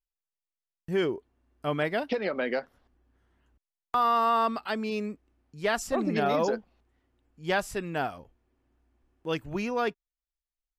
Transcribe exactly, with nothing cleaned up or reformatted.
Who? Omega? Kenny Omega. Um, I mean, yes and no. Yes and no. Like, we like